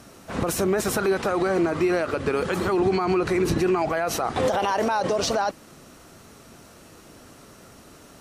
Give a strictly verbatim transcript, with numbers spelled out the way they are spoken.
barsameesa saliga taa ogaahna hadii la qadaro cid xoog lagu maamulo ka inta jirnaa qiyaasa taqana arimaha doorashada